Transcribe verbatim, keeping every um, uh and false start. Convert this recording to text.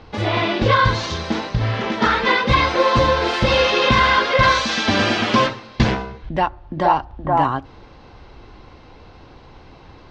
Señosz, Da, da, da.